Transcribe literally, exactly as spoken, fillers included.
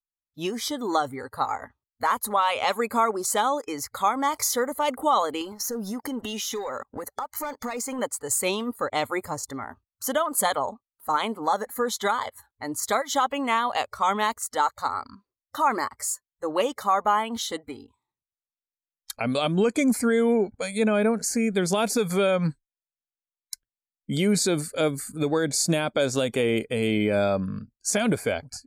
You should love your car. That's why every car we sell is CarMax certified quality, so you can be sure with upfront pricing that's the same for every customer. So don't settle. Find love at first drive and start shopping now at CarMax dot com. CarMax, the way car buying should be. I'm I'm looking through, you know, I don't see, there's lots of um, use of, of the word snap as like a, a um, sound effect